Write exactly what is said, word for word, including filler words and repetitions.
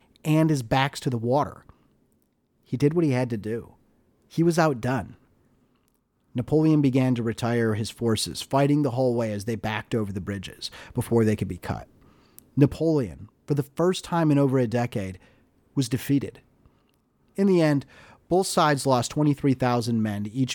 and his back's to the water. He did what he had to do. He was outdone. Napoleon began to retire his forces, fighting the whole way as they backed over the bridges before they could be cut. Napoleon, for the first time in over a decade, was defeated. In the end, both sides lost twenty-three thousand men, each